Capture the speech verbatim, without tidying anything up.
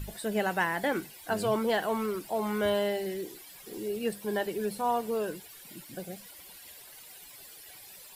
också hela världen. Alltså mm. om, om, om just när det U S A går,